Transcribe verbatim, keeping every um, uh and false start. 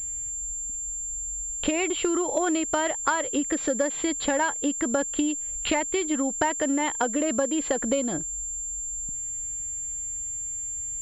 खेढ शुरू होने पर हर इक सदस्य छड़ा इक बक्खी क्षैतिज रूपै कन्नै अगड़े बधी सकदे न।